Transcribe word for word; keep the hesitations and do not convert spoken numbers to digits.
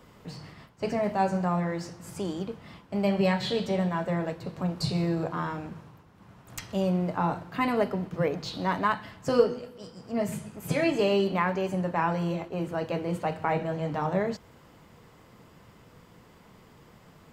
six hundred thousand dollars seed, and then we actually did another like two point two um, in uh, kind of like a bridge. Not not so you know Series A nowadays in the Valley is like at least like five million dollars.